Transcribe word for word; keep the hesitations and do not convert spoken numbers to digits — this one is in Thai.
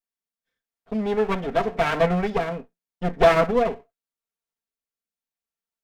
พรุ่งนี้เป็นวันหยุดราชการนะรู้หรือยังหยุดยาวด้วย